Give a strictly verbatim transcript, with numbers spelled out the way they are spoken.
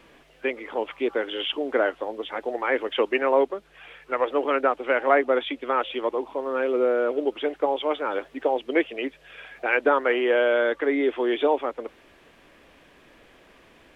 denk ik gewoon verkeerd tegen zijn schoen krijgt. Want hij kon hem eigenlijk zo binnenlopen. En dat was nog inderdaad een vergelijkbare situatie wat ook gewoon een hele honderd procent kans was. Nou, die kans benut je niet. En daarmee uh, creëer je voor jezelf uit een